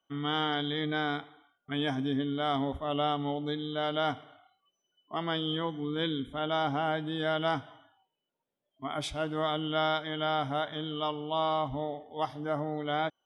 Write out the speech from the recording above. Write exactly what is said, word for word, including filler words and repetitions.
أعمالنا من يهده الله فلا مضل له ومن يضلل فلا هادي له وأشهد أن لا إله إلا الله وحده لا